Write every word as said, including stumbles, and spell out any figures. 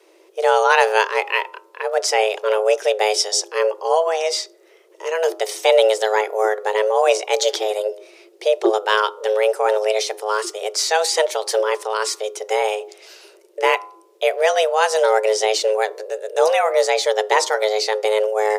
You know, a lot of, uh, I, I, I would say on a weekly basis, I'm always, I don't know if defending is the right word, but I'm always educating people about the Marine Corps and the leadership philosophy. It's so central to my philosophy today that it really was an organization where, the, the only organization or the best organization I've been in where